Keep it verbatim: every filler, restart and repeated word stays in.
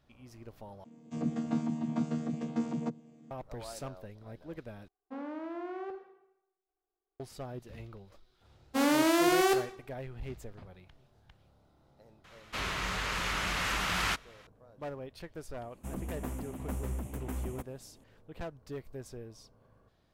easy to fall off or oh, something. Like, look at that. Both sides angled. Oh, that's right, the guy who hates everybody. And, and By the way, check this out. I think I need to do a quick little, little view of this. Look how dick this is.